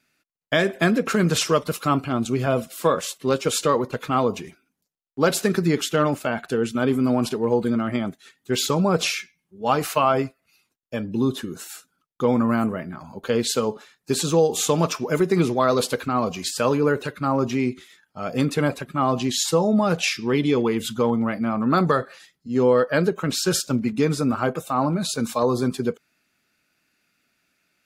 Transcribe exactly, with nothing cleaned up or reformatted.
Endocrine disruptive compounds we have first. Let's just start with technology. Let's think of the external factors, not even the ones that we're holding in our hand. There's so much Wi-Fi and Bluetooth going around right now. Okay, so this is all so much. Everything is wireless technology, cellular technology, uh, internet technology. So much radio waves going right now. And remember, your endocrine system begins in the hypothalamus and follows into the